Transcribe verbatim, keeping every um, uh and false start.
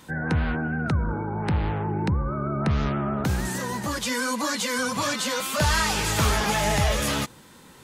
So would you, would you, would you fight for it?